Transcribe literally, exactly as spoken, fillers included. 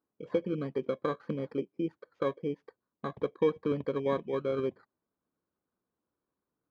The settlement is approximately east-southeast of the post-Winter War border with